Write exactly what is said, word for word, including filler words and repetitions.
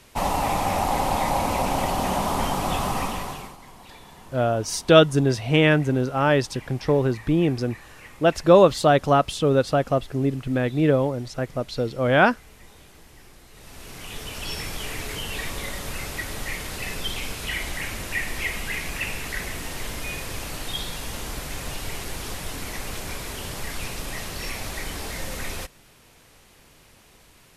uh, studs in his hands and his eyes to control his beams, and lets go of Cyclops so that Cyclops can lead him to Magneto, and Cyclops says, "Oh yeah?"